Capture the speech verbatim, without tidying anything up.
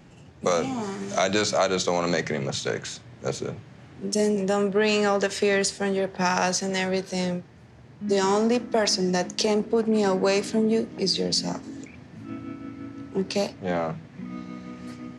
But yeah. I just I just don't want to make any mistakes. That's it. Then don't bring all the fears from your past and everything. The only person that can put me away from you is yourself. Okay? Yeah.